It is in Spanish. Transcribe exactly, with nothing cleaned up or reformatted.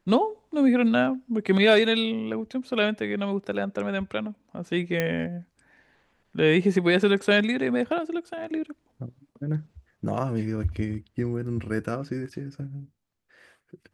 No, no me dijeron nada, porque me iba bien el, la cuestión, solamente que no me gusta levantarme temprano. Así que le dije si podía hacer el examen libre y me dejaron hacer el examen libre. No, bueno. No, amigo, es que qué buen retado si decía eso.